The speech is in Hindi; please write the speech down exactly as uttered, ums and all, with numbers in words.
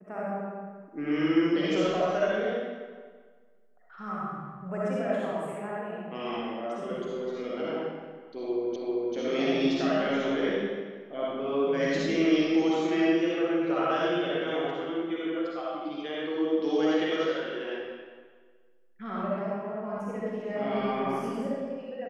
बताओ। हम्म टेंशन और पास्ता कर लिया। हाँ, बच्चे बड़ा शौक से खा रहे हैं। हाँ पास्ता बच्चों को पसंद होता है ना। तो चलो ये तीन स्टार्टर्स हो गए। अब वेज के मेन कोर्स में भी अपन ज्यादा नहीं करते हैं ऑप्शनल, क्योंकि अपने पास काफी चीजें हैं, तो दो वेजिटेबल्स रख लेते हैं। हाँ बताओ बताओ, कौन सी रखी जाए, मेन कोर्स आ, सीजन की भी